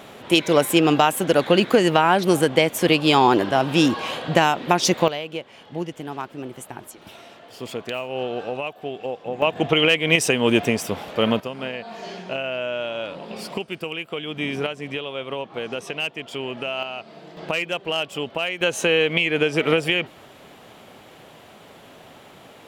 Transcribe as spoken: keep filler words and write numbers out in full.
Titula Sim ambasadora, koliko je važno za decu regiona da vi, da vaše kolege budete na ovakvim manifestacijama? Slušajte, ja ovakvu, ovakvu privilegiju nisam imao u djetinjstvu. Prema tome, e, skupiti ovoliko ljudi iz raznih dijelova Evrope, da se natječu, da, pa i da plaču, pa i da se mire, da razvijaju